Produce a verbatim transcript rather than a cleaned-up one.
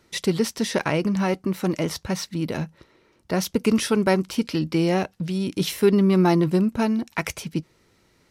stilistische Eigenheiten von Elspas wieder. Das beginnt schon beim Titel, der, wie ich föhne mir meine Wimpern, Aktivität